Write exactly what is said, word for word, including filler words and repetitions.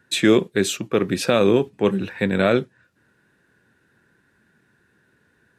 El servicio es supervisado por el Gral.